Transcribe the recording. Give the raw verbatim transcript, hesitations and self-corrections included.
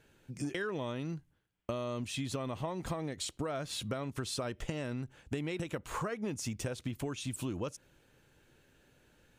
The airline, um, she's on a Hong Kong Express bound for Saipan. They may take a pregnancy test before she flew. What's